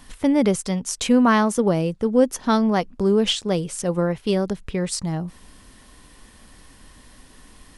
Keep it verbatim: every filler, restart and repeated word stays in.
Off in the distance, two miles away, the woods hung like bluish lace over a field of pure snow.